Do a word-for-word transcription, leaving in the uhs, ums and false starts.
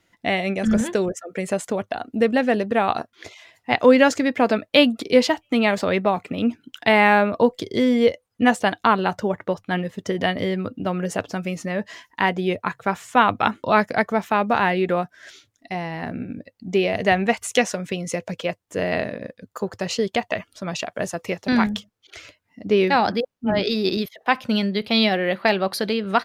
En ganska mm. stor som prinsesstårta. Det blev väldigt bra. Och idag ska vi prata om äggersättningar och så i bakning. Och i nästan alla tårtbottnar nu för tiden i de recept som finns nu är det ju aquafaba. Och aquafaba är ju då det, den vätska som finns i ett paket kokta kikärtor som man köper, så tetrapack. Mm. Det är ju... Ja, det är i, i förpackningen. Du kan göra det själv också. Det är vatten